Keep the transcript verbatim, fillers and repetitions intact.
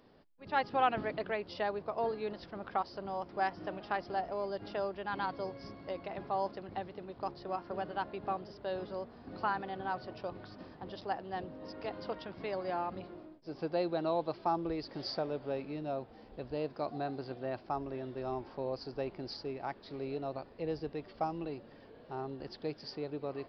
We try to put on a, a great show. We've got all the units from across the Northwest, and we try to let all the children and adults uh, get involved in everything we've got to offer, whether that be bomb disposal, climbing in and out of trucks, and just letting them get touch and feel the army. It's a day when all the families can celebrate, you know, if they've got members of their family in the armed forces, they can see actually, you know, that it is a big family, and it's great to see everybody